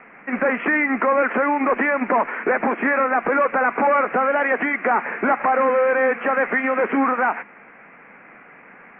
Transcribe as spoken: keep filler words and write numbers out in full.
treinta y cinco del segundo tiempo, le pusieron la pelota a la puerta del área chica, la paró de derecha, definió de zurda.